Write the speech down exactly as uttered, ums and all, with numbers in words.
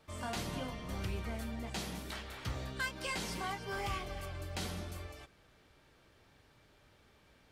of your breathing. I catch my breath.